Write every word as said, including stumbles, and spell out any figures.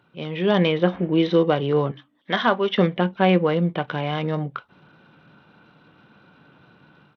enjura neeza kugwa eizooba ryona n'ahabw'ekyo mutakaayebwayo mutakaayanywa muka